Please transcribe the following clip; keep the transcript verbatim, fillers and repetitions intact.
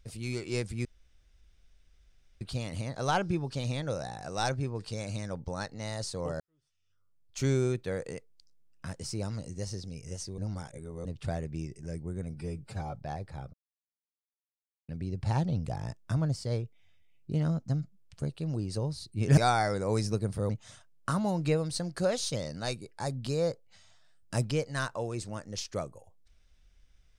If you if you you can't handle, a lot of people can't handle that. A lot of people can't handle bluntness or truth or. It, I, see, I'm. This is me. This is what I'm. We're gonna try to be like we're gonna good cop, bad cop. I'm gonna be the padding guy. I'm gonna say, you know, them freaking weasels. You know, they are always looking for. I'm gonna give them some cushion. Like I get, I get not always wanting to struggle.